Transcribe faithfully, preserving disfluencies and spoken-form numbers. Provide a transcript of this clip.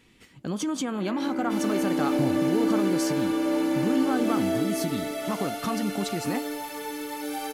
後々あのヤマハから発売されたボーカロイドスリー ブイワイワンブイスリー、まあこれ完全に公式ですね。